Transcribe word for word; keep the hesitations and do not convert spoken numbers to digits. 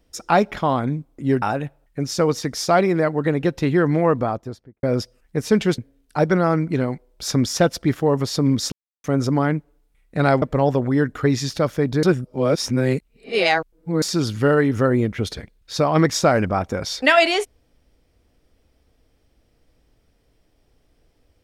icon, your dad. And so it's exciting that we're going to get to hear more about this because it's interesting. I've been on, you know, some sets before with some friends of mine, and I up and all the weird, crazy stuff they do with us, and they, yeah, this is very, very interesting. So I'm excited about this. No, it is.